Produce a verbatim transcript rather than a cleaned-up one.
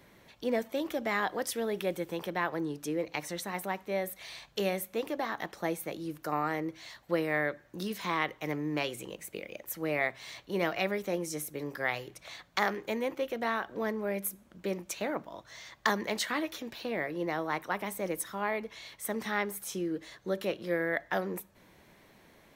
You know, think about what's really good to think about when you do an exercise like this is think about a place that you've gone where you've had an amazing experience, where, you know, everything's just been great. Um, and then think about one where it's been terrible, um, and try to compare, you know, like, like I said, it's hard sometimes to look at your own